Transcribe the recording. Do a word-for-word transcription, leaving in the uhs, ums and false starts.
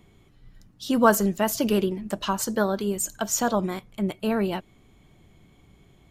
He was investigating the possibilities of settlement in the area.